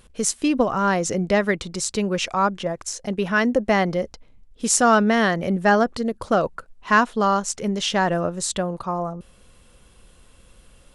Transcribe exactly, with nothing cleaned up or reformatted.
His feeble eyes endeavored to distinguish objects, and behind the bandit he saw a man enveloped in a cloak, half lost in the shadow of a stone column.